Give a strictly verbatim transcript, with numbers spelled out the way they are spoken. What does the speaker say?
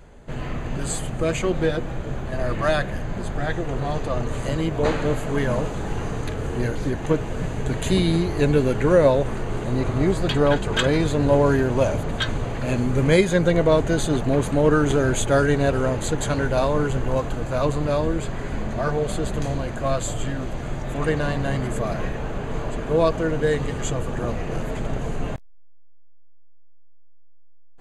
This special bit and our bracket. This bracket will mount on any boat lift wheel. You, you put the key into the drill, and you can use the drill to raise and lower your lift. And the amazing thing about this is most motors are starting at around six hundred dollars and go up to one thousand dollars. Our whole system only costs you forty-nine ninety-five. So go out there today and get yourself a drill lift.